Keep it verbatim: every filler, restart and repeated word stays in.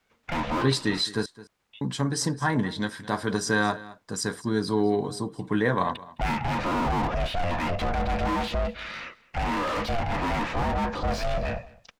Richtig, das ist schon ein bisschen peinlich, ne? für- Dafür, dass er, dass er früher so, so populär war.